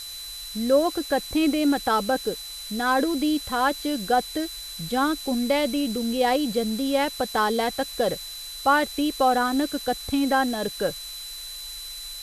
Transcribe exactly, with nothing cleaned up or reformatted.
लोककत्थें दे मताबक, नाड़ू दी थाह् च गत्त जां कुंडै दी डुंगेहाई जंदी ऐ पतालै तक्कर, भारती पौराणक कत्थें दा नर्क।